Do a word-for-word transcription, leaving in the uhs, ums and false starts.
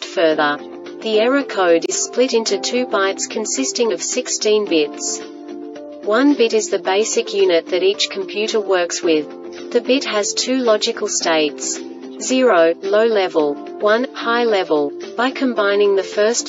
Further, the error code is split into two bytes consisting of sixteen bits. One bit is the basic unit that each computer works with. The bit has two logical states: zero, low level, one, high level. By combining the first